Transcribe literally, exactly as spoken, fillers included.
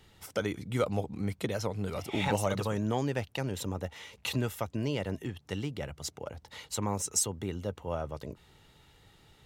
ofta, det, gud vad mycket det är sånt nu. Att obehagliga det var ju någon i veckan nu som hade knuffat ner en uteliggare på spåret. Som man såg bilder på vad